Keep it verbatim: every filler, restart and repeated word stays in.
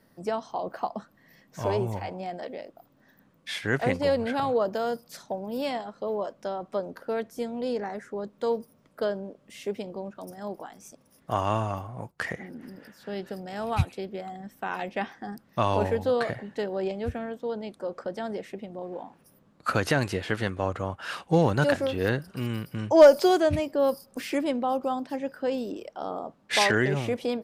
比较好考，所以才念的这个。哦、食品工程。而且你看我的从业和我的本科经历来说，都跟食品工程没有关系。啊、哦、，OK， 嗯，所以就没有往这边发展。哦、我是做， okay. 对我研究生是做那个可降解食品包装。可降解食品包装，哦，那感觉，就是、嗯嗯，我做的那个食品包装，它是可以呃保给食品